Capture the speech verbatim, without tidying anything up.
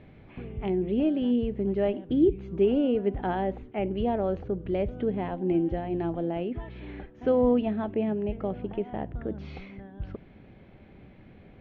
And really, he's enjoying each day with us, and we are also blessed to have Ninja in our life. So यहाँ पे हमने coffee के साथ कुछ